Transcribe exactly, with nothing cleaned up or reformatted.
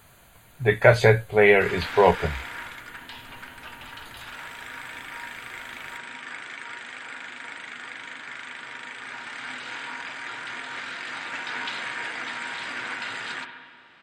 The cassette player is broken.